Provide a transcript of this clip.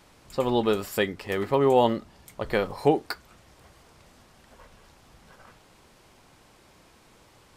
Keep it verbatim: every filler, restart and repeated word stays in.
Let's have a little bit of a think here. We probably want like a hook.